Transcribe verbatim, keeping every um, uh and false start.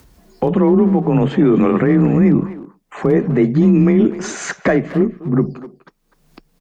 Otro grupo conocido en el Reino Unido fue The Jim Mill Skiffle Group.